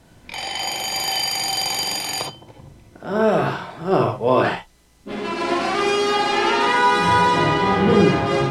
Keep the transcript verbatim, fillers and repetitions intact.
Oh, oh boy.